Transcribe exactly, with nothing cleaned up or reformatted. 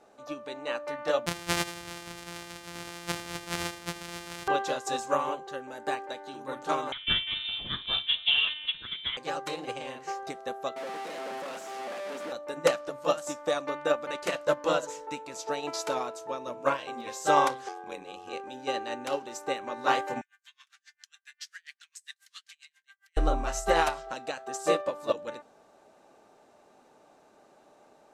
You've been after double. What just is wrong? Turn my back like you were gone. I yelled in the hand. Tip the fuck over the bus. There's nothing left of us. He found the love and I kept the buzz. Thinking strange thoughts while I'm writing your song. When it hit me and I noticed that my life I'm feeling my style. I got the simple flow with it.